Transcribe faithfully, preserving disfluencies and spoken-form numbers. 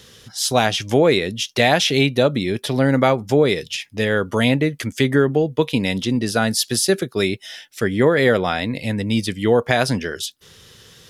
slash voyage dash AW to learn about Voyage, their branded, configurable booking engine designed specifically for your airline and the needs of your passengers.